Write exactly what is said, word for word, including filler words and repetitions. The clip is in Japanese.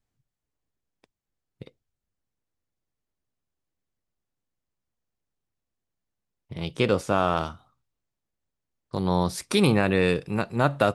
えーけどさ、その好きになる、な、なった